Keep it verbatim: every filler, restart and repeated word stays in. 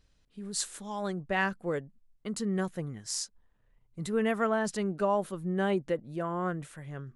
He was falling backward into nothingness, into an everlasting gulf of night that yawned for him.